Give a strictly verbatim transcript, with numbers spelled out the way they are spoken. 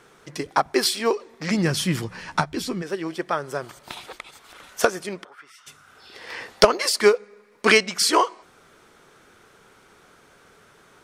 Apesio ligne à suivre. Apesio message de pas ensemble. Ça c'est une prophétie. Tandis que prédiction